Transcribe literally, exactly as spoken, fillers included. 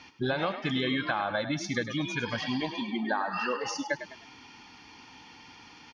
La notte li aiutava ed essi raggiunsero facilmente il villaggio e si